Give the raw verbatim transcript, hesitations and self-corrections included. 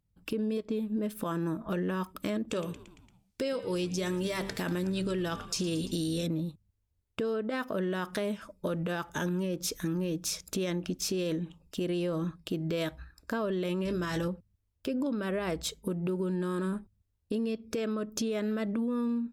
ki miti me pwono olok ento pe o i jang yat ka ma nyig olok tye iye ni. Do dak oloke odok angec angec tyen kicel ki ryo ki dek ka olenge malo ki gumarac odugu nono inge temo tyen madwong